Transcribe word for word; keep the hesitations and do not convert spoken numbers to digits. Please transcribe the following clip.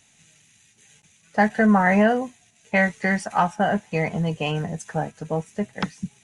Doctor Mario characters also appear in the game as collectible stickers.